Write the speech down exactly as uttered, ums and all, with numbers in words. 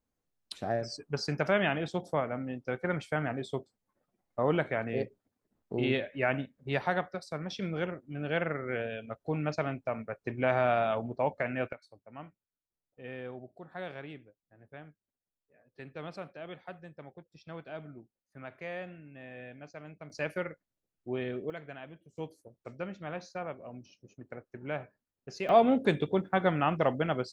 مش عارف. بس, بس انت فاهم يعني ايه صدفه؟ لما انت كده مش فاهم يعني ايه صدفه. هقول لك يعني ايه. ايه؟ قول. هي يعني هي حاجه بتحصل ماشي من غير من غير آه، ما تكون مثلا انت مرتب لها او متوقع ان هي تحصل، تمام. آه، وبتكون حاجه غريبه يعني، فاهم؟ يعني انت مثلا تقابل حد انت ما كنتش ناوي تقابله في مكان، آه، مثلا انت مسافر، ويقول لك ده انا قابلته صدفه. طب ده مش ملهاش سبب او مش مش مترتب لها. بس هي اه ممكن تكون حاجه من عند ربنا، بس